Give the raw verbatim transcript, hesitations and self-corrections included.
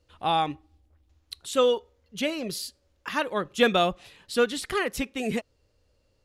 Um, so James, how or Jimbo, so just kind of take things